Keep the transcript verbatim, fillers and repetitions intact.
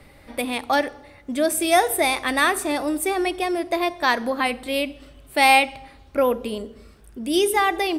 हैं। और जो सीरियल्स हैं, अनाज हैं, उनसे हमें क्या मिलता है? Carbohydrate, fat, protein. These are the